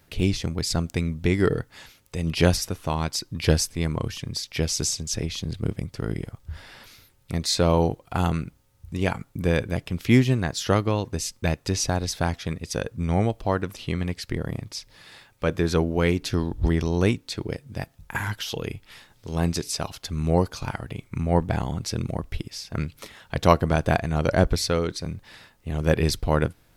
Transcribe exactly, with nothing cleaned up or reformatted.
with something bigger than just the thoughts, just the emotions, just the sensations moving through you. And so, um, yeah, the that confusion, that struggle, this that dissatisfaction, it's a normal part of the human experience, but there's a way to relate to it that actually lends itself to more clarity, more balance, and more peace. And I talk about that in other episodes, and you know that is part of